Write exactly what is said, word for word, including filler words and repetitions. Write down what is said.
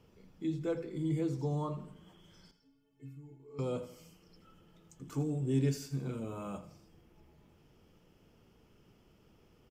is that he has gone uh, through various uh,